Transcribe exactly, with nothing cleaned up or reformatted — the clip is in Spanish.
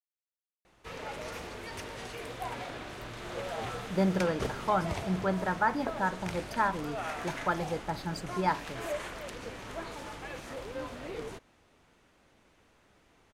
Dentro del cajón encuentra varias cartas de Charlie, las cuales detallan sus viajes.